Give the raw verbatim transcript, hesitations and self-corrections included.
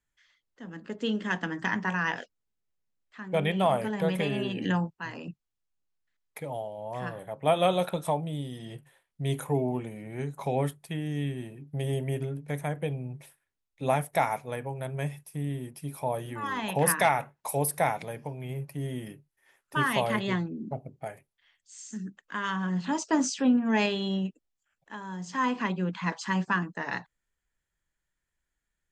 แต่มันก็จริงค่ะแต่มันก็อันตรายทางนี้ก็นิดหน่อยก็เลยไม่ได้ก็คือ ลงไปคืออ๋อค่ะครับแล้วแล้วแล้วคือเขามีมีครูหรือโค้ชที่มีมีคล้ายๆเป็นไลฟ์การ์ดอะไรพวกนั้นไหมที่ที่คอยอยู่ไม่โค้ชค่ะการ์ดโค้ชการ์ดอะไรพวกนี้ที่ที่ไม่คอยดูค่ะอย่างความปลอดภัยสอ่าถ้าเป็นสตริงเรย์เอ่อใช่ค่ะอยู่แถบชายฝั่งแต่